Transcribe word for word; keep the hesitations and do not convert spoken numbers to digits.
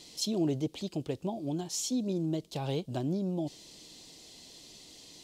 Si on les déplie complètement, on a six mille mètres carrés d'un immense...